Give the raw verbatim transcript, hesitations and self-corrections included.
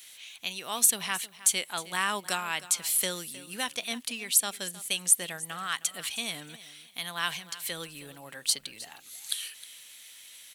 And you also have to allow God to fill you. You have to empty yourself of the things that are not of Him and allow Him to fill you in order to do that.